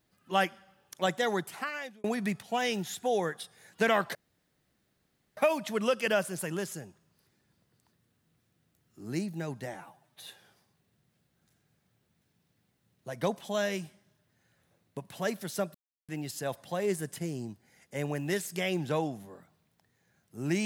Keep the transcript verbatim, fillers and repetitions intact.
Like, like there were times when we'd be playing sports that our coach would look at us and say, listen, leave no doubt. Like, go play, but play for something in yourself. Play as a team. And when this game's over, leave